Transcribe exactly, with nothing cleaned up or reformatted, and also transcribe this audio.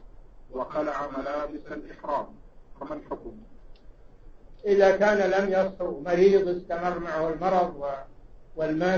وخلع ملابس الإحرام فما الحكم؟ إذا كان لم يصحو مريض استمر معه المرض والمال